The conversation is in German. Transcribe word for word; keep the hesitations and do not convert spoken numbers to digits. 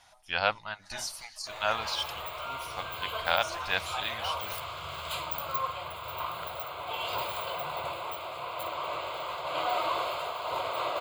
Wir haben ein dysfunktionales Strukturfabrikat der Pflegestoffe.